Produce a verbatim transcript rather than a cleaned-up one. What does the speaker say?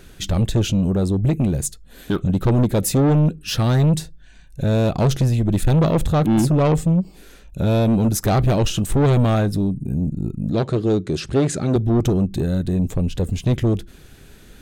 Stammtischen oder so blicken lässt. Ja. Und die Kommunikation scheint äh, ausschließlich über die Fanbeauftragten mhm. zu laufen. Ähm, und es gab ja auch schon vorher mal so lockere Gesprächsangebote und äh, den von Steffen Schneekloth